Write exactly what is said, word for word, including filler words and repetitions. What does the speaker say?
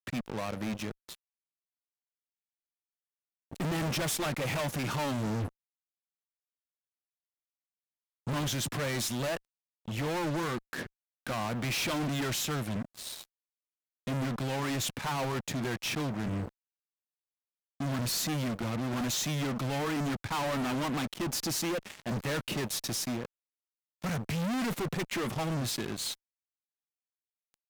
people out of Egypt. And then just like a healthy home, Moses prays, let your work, God, be shown to your servants in your glorious power to their children. We want to see you, God. We want to see your glory and your power, and I want my kids to see it and their kids to see it. What a beautiful picture of home this is.